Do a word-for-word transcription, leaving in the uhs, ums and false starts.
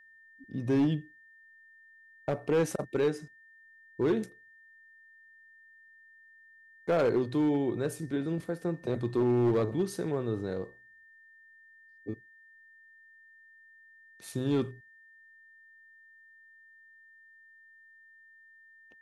E daí, a pressa, a pressa. Oi? Cara, eu tô nessa empresa não faz tanto tempo, eu tô há duas semanas nela. Eu- Sim, eu,